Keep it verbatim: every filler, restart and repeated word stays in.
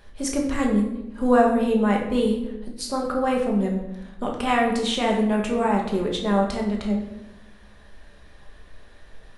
His companion, whoever he might be, had slunk away from him, not caring to share the notoriety which now attended him.